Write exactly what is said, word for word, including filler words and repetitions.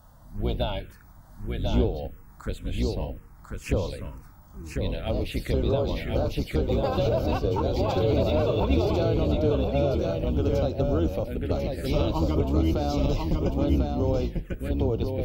without, without your Christmas your song. Christmas surely. Song. Sure. You know, I wish it could be that one. I wish it could be that one. Have you got going on to do anything earlier? I'm going to take the roof off the place, which we found when Roy forwarded us